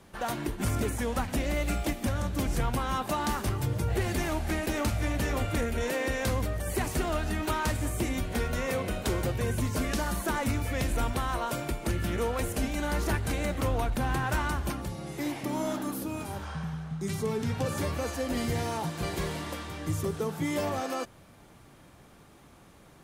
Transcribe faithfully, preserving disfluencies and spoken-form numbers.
Esqueceu daquele que tanto te amava. Perdeu, perdeu, perdeu, perdeu. Se achou demais e se perdeu. Toda decidida saiu, fez a mala. E virou a esquina, já quebrou a cara. Em todos os... Escolhi você pra ser minha. E sou tão fiel a nós.